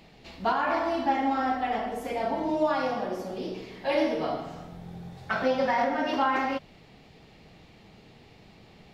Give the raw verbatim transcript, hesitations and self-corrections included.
வாடகை வருமான கணக்கு செலவு மூவாயிரம் என்று சொல்லி எழுதுவோம். அப்ப இந்த வருமதி வாடகை